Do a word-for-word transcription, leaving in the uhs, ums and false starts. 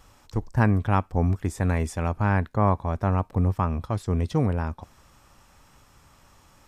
ทุกท่านครับผมกฤษณัยสารพาดก็ขอต้อนรับคุณผู้ฟังเข้าสู่ในช่วงเวลาของ